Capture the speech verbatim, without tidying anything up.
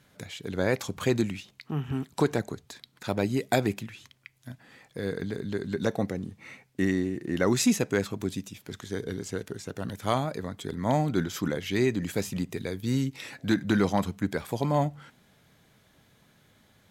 Elle va être près de lui, mmh. côte à côte, travailler avec lui, hein, euh, le, le, l'accompagner. Et, et là aussi, ça peut être positif, parce que ça, ça, ça permettra éventuellement de le soulager, de lui faciliter la vie, de, de le rendre plus performant.